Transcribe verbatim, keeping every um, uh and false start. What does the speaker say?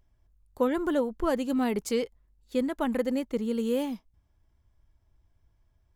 குழம்புல உப்பு அதிகமாயிடுச்சு, என்ன பண்றதுனே தெரியலையே.